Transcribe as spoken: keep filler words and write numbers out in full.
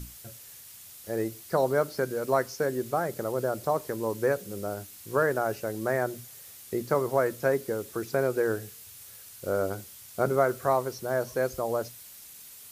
And he called me up and said, I'd like to sell you the bank. And I went down and talked to him a little bit, and a very nice young man. He told me what it'd take, a percent of their uh, undivided profits and assets and all that.